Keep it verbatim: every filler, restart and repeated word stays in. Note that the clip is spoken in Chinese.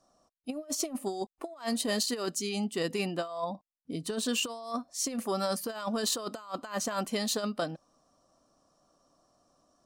因为幸福不完全是由基因决定的哦。也就是说，幸福呢虽然会受到大象天生本能